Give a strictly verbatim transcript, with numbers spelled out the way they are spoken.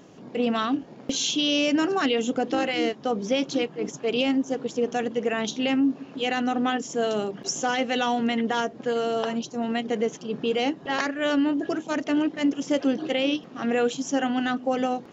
prima. Și normal, e o jucătoare top zece, cu experiență, câștigătoare de Grand Slam. Era normal să, să aibă la un moment dat uh, niște momente de sclipire. Dar uh, mă bucur foarte mult pentru setul trei. Am reușit să rămân acolo.